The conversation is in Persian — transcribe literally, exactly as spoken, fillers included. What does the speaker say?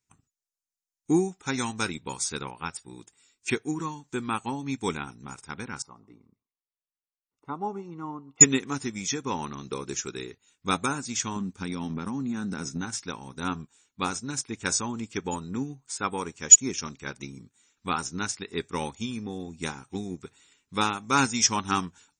او پیامبری با صداقت بود که او را به مقامی بلند مرتبه رساندیم. تمام اینان که نعمت ویژه به آنان داده شده و بعضیشان پیامبرانی اند از نسل آدم و از نسل کسانی که با نوح سوار کشتیشان کردیم و از نسل ابراهیم و یعقوب و بعضیشان هم